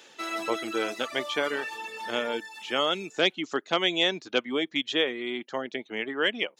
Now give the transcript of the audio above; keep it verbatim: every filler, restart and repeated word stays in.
Welcome to Nutmeg Chatter. Uh, John, thank you for coming in to W A P J Torrington Community Radio.